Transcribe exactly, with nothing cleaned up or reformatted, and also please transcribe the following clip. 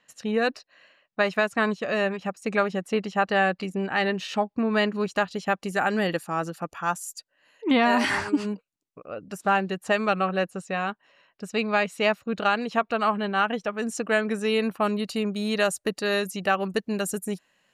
frustriert, weil ich weiß gar nicht, äh, ich habe es dir, glaube ich, erzählt, ich hatte ja diesen einen Schockmoment, wo ich dachte, ich habe diese Anmeldephase verpasst. Ja. Ähm, das war im Dezember noch letztes Jahr. Deswegen war ich sehr früh dran. Ich habe dann auch eine Nachricht auf Instagram gesehen von U T M B, dass bitte sie darum bitten, das jetzt nicht